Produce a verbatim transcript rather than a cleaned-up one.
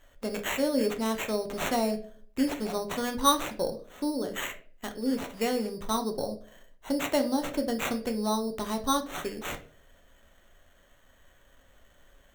then it's silly as natural to say, these results are impossible, foolish, at least very improbable, since there must have been something wrong with the hypotheses.